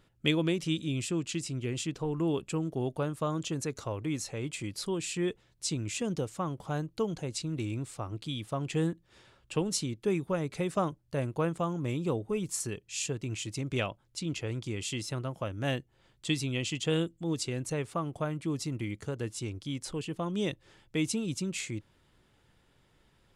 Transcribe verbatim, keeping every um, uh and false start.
美国媒体引述知情人士透露，中国官方正在考虑采取措施，谨慎地放宽动态清零防疫方针，重启对外开放，但官方没有为此设定时间表，进程也是相当缓慢。知情人士称，目前在放宽入境旅客的检疫措施方面，北京已经取